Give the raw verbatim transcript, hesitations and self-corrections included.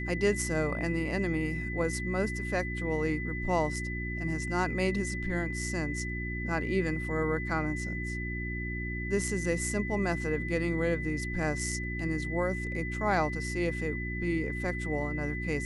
I did so, and the enemy was most effectually repulsed, and has not made his appearance since, not even for a reconnaissance. This is a simple method of getting rid of these pests, and is worth a trial to see if it be effectual in other cases.